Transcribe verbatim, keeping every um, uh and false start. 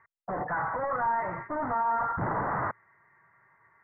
Coca-Cola espuma.